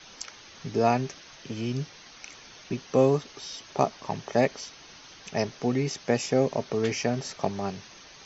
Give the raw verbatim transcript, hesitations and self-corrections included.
Blanc Inn, People's Park Complex and Police Special Operations Command